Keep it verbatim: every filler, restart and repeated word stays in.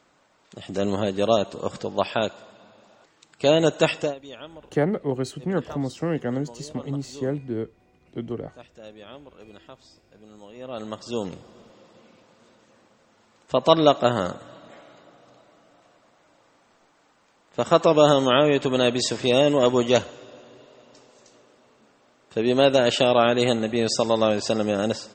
إحدى المهاجرات وأخت الضحاك Khan aurait soutenu la promotion avec un investissement initial de, de dollars. فخطبها معاوية بن أبي سفيان وأبو جهل فبماذا أشار عليها النبي صلى الله عليه وسلم يا أنس